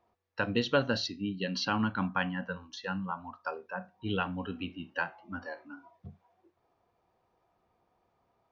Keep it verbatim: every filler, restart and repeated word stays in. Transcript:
També es va decidir llançar una campanya denunciant la mortalitat i la morbiditat materna.